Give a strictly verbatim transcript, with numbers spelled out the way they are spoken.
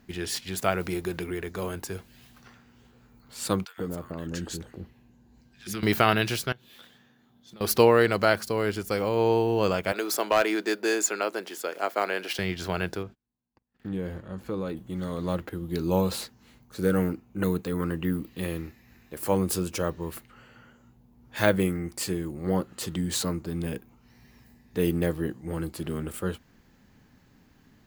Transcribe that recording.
You just you just thought it'd be a good degree to go into. Something I found, found interesting. interesting. Something you found interesting? No story, no backstory. It's just like, oh, like I knew somebody who did this or nothing. Just like I found it interesting. You just went into it. Yeah, I feel like, you know, a lot of people get lost because they don't know what they want to do, and they fall into the trap of having to want to do something that they never wanted to do in the first place.